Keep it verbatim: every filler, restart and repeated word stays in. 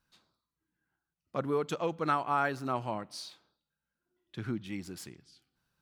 But we ought to open our eyes and our hearts to who Jesus is.